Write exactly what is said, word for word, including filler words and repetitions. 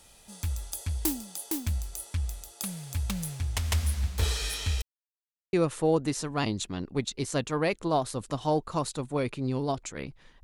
You afford this arrangement, which is a direct loss of the whole cost of working your lottery,